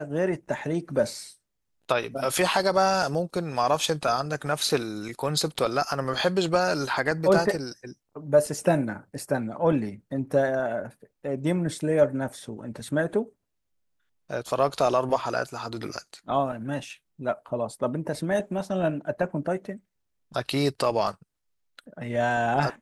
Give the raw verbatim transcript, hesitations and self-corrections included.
غير التحريك بس. طيب في حاجة بقى ممكن معرفش انت عندك نفس الكونسبت ولا لا، انا ما بحبش بقى الحاجات بتاعت قلت. ال... ال- بس استنى استنى قول لي انت، ديمون سلاير نفسه انت سمعته؟ اتفرجت على اربع حلقات لحد دلوقتي. اه ماشي، لا خلاص. طب انت سمعت مثلا اتاك اون تايتن؟ اكيد طبعا. ياه.